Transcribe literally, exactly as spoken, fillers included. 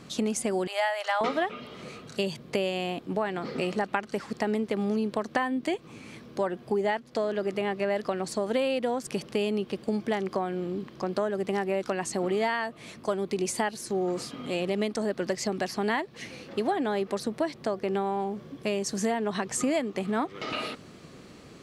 higiene y seguridad de la obra. Este, bueno, es la parte justamente muy importante por cuidar todo lo que tenga que ver con los obreros, que estén y que cumplan con, con todo lo que tenga que ver con la seguridad, con utilizar sus eh, elementos de protección personal y bueno, y por supuesto que no eh, sucedan los accidentes, ¿no?